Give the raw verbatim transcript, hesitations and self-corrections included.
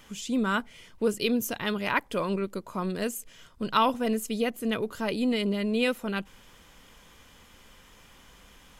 Fukushima, wo es eben zu einem Reaktorunglück gekommen ist. Und auch wenn es wie jetzt in der Ukraine in der Nähe von